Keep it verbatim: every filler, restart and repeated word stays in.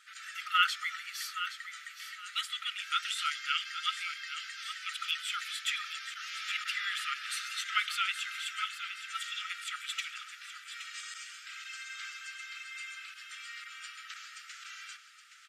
The glass release. Let's look on the other side now. What's called surface two. The interior side. This is the strike side surface well. Let's look at surface two now.